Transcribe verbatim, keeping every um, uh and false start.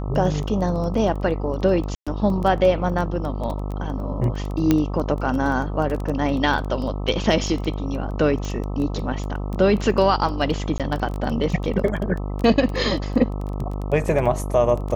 が好きなので、やっぱりこうドイツの本場で学ぶのもあのいいことかな、悪くないなと思って最終的にはドイツに行きました。ドイツ語はあんまり好きじゃなかったんですけどドイツでマスターだった